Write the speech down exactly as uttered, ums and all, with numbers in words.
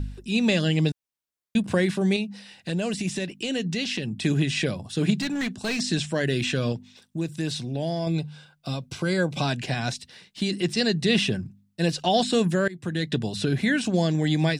emailing him and you pray for me. And notice he said, in addition to his show. So he didn't replace his Friday show with this long uh, prayer podcast. He, it's in addition, and it's also very predictable. So here's one where you might